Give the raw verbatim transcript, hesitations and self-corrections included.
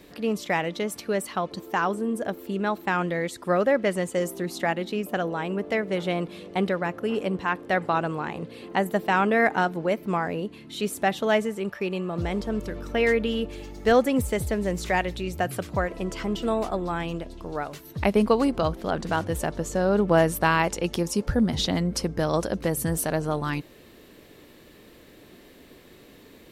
marketing strategist who has helped thousands of female founders grow their businesses through strategies that align with their vision and directly impact their bottom line. As the founder of With Mari, she specializes in creating momentum through clarity, building systems and strategies that support intentional, aligned growth. I think what we both loved about this episode was that it gives you permission to build a business that is aligned